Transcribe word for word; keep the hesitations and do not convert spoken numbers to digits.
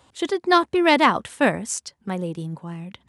Should it not be read out first? My lady inquired.